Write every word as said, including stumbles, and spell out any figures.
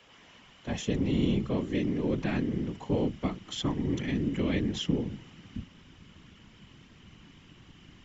Tasheni Govin Odan Ko Pak Song and Joanne Soo.